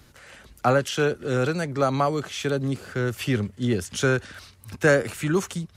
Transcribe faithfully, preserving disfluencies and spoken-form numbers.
Ale czy rynek dla małych, średnich firm jest? Czy te chwilówki